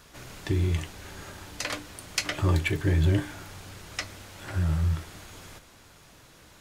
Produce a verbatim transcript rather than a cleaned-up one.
the electric razor. Um,